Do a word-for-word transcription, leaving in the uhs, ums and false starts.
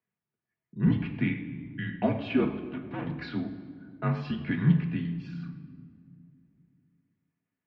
Nictée eut Antiope de Polyxo ainsi que Nictéis.